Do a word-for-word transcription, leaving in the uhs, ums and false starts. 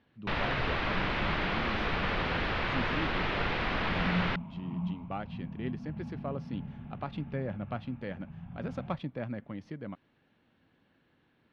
do barco de, de embate entre eles, sempre se fala assim, a parte interna, a parte interna. Mas essa parte interna é conhecida, é